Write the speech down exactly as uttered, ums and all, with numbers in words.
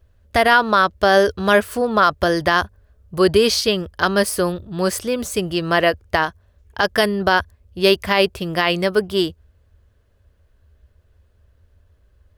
ꯇꯔꯥꯃꯥꯄꯜ ꯃꯔꯐꯨꯃꯥꯄꯜꯗ ꯕꯨꯗꯙꯤꯁꯠꯁꯤꯡ ꯑꯃꯁꯨꯡ ꯃꯨꯁꯂꯤꯝꯁꯤꯡꯒꯤ ꯃꯔꯛꯇ ꯑꯀꯟꯕ ꯌꯩꯈꯥꯏ ꯊꯤꯟꯒꯥꯏꯅꯕꯒꯤ